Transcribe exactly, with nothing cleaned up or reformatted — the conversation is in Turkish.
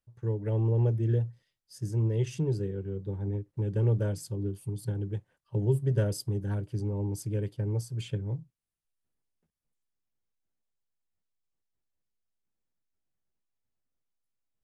programlama dili sizin ne işinize yarıyordu? Hani neden o ders alıyorsunuz? Yani bir havuz bir ders miydi herkesin alması gereken? Nasıl bir şey o?